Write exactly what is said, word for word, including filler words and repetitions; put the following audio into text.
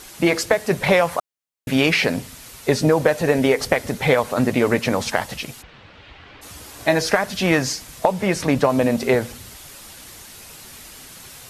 the expected payoff deviation is no better than the expected payoff under the original strategy. And a strategy is obviously dominant if